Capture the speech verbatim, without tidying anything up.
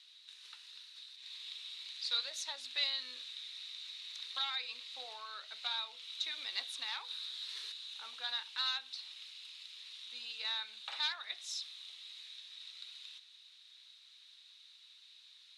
So this has been frying for about two minutes now. I'm gonna add the um, carrots.